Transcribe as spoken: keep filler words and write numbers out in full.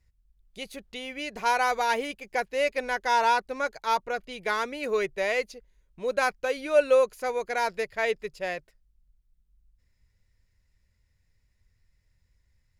किछु टीवी धारावाहिक कतेक नकारात्मक आ प्रतिगामी होइत अछि मुदा तैयो लोकसभ ओकरा देखैत छथि।